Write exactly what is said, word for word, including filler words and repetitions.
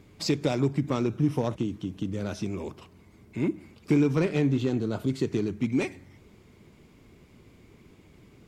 c'est pas l'occupant le plus fort qui, qui, qui déracine l'autre. Hum? Que le vrai indigène de l'Afrique, c'était le pygmée.